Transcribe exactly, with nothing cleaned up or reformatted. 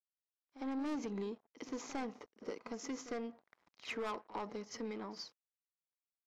And amazingly, it's a scent that's consistent throughout all the terminals.